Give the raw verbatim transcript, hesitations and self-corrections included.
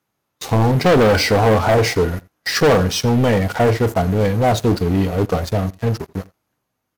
从这个时候开始，朔尔兄妹开始反对纳粹主义而转向天主教。